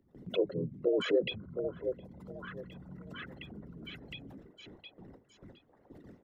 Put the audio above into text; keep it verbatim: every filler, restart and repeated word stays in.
talking bullshit, bullshit, bullshit, bullshit, bullshit, bullshit, bullshit.